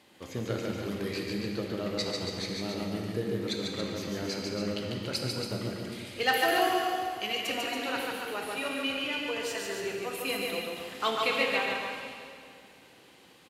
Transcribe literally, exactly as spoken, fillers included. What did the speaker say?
doscientos cincuenta y siete mil toneladas aproximadamente de los que se producían salida de quinientos hasta cincuenta mil. El aforo, en este momento, la fluctuación media puede ser del diez por ciento, aunque es verdad